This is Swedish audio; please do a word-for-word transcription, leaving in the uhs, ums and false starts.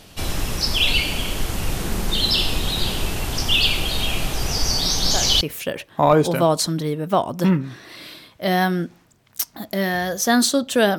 Siffror ja, och vad som driver vad. Mm. Um, uh, sen så tror jag